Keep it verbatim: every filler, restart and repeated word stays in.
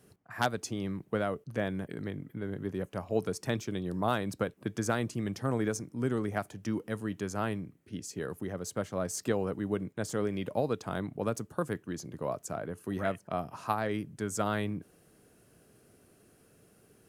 have a team without then, I mean, maybe you have to hold this tension in your minds, but the design team internally doesn't literally have to do every design piece here. If we have a specialized skill that we wouldn't necessarily need all the time, well, that's a perfect reason to go outside. If we right. have a high design